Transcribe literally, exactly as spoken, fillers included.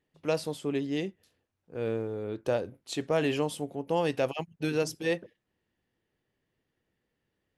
place ensoleillée, heu, tu as je sais pas, les gens sont contents et tu as vraiment deux aspects.